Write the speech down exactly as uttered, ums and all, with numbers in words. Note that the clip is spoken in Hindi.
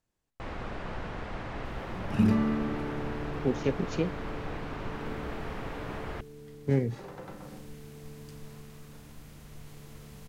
पूछिए पूछिए। हम्म